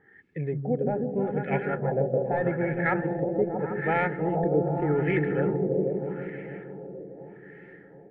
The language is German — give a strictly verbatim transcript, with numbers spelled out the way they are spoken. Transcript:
In den Gutachten und auch nach meiner Verteidigung kam die Kritik, es war nicht genug Theorie drin.